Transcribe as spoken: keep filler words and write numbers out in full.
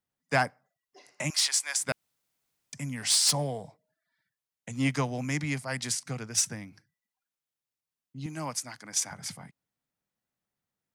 that anxiousness that's in your soul. And you go, well, maybe if I just go to this thing, you know it's not going to satisfy you.